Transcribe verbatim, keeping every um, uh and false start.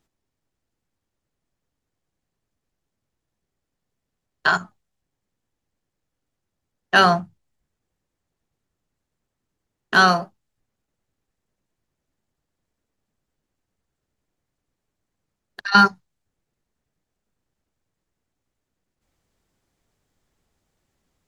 اه. اه. اه. اه.